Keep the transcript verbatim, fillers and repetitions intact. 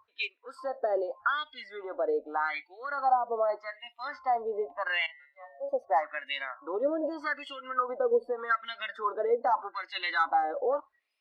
लेकिन उससे पहले आप इस वीडियो पर एक लाइक और अगर आप हमारे चैनल में फर्स्ट टाइम विजिट कर रहे हैं तो चैनल को सब्सक्राइब कर देना। डोरेमोन के इस एपिसोड में नोबिता गुस्से में अपना घर छोड़कर एक टापू पर चले जाता है और